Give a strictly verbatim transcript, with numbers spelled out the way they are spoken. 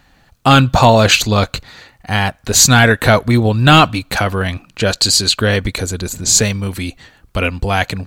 unpolished look at the Snyder Cut. We will not be covering Justice is Gray because it is the same movie, but in black and